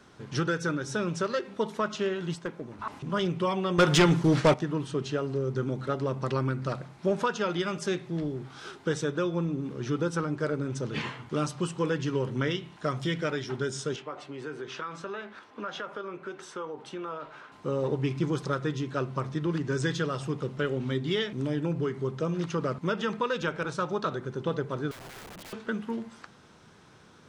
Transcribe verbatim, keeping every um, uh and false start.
județene se înțeleg, pot face liste comune. Noi în toamnă mergem cu Partidul Social-Democrat la parlamentare. Vom face alianțe cu P S D-ul în județele în care ne înțelegem. Le-am spus colegilor mei ca în fiecare județ să-și maximizeze șansele, în așa fel încât să obțină uh, obiectivul strategic al partidului de zece la sută pe o medie. Noi nu boicotăm niciodată. Mergem pe legea care s-a votat de către toate partidele pentru